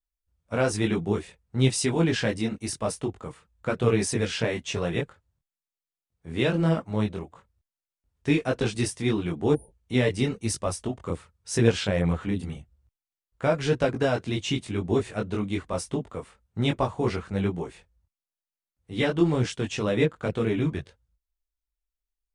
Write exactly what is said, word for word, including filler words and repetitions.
Разве любовь не всего лишь один из поступков, которые совершает человек? Верно, мой друг. Ты отождествил любовь и один из поступков, совершаемых людьми. Как же тогда отличить любовь от других поступков, не похожих на любовь? Я думаю, что человек, который любит,